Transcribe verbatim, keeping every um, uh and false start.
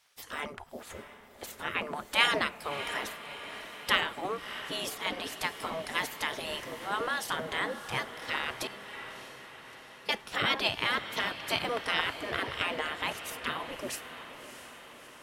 Es war ein Berufen. Es war ein moderner Kongress. Darum hieß er nicht der Kongress der Regenwürmer, sondern der K D R. Der K D R tagte im Garten an einer rechtsaurigen